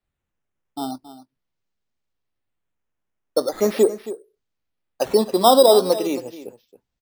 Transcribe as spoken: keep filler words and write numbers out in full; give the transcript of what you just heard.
آه. طب أخي أنتِ أخي أنتِ ما بيلعب بمدريد هسه.